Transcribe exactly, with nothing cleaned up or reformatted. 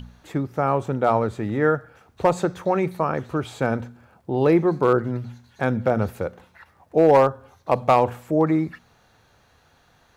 two thousand dollars a year, plus a twenty-five percent labor burden and benefit, or about forty